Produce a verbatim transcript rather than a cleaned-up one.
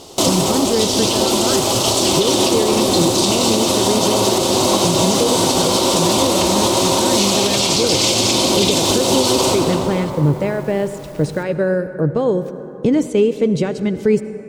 one hundred percent online. You'll experience an all-new cerebral life, an innovative approach to mental wellness and science around you. You'll get a personalized treatment plan from a therapist, prescriber, or both in a safe and judgment-free